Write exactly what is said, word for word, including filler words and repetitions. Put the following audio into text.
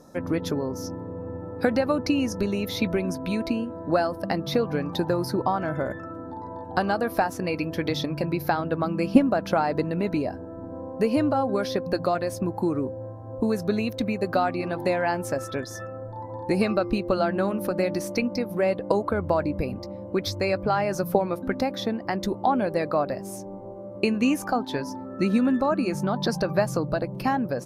rituals. Her devotees believe she brings beauty, wealth, and children to those who honor her. Another fascinating tradition can be found among the Himba tribe in Namibia. The Himba worship the goddess Mukuru, who is believed to be the guardian of their ancestors. The Himba people are known for their distinctive red ochre body paint, which they apply as a form of protection and to honor their goddess. In these cultures, the human body is not just a vessel but a canvas